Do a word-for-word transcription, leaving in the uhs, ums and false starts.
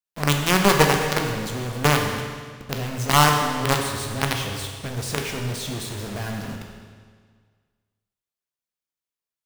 On innumerable occasions we have learned that anxiety neurosis vanishes when the sexual misuse is abandoned.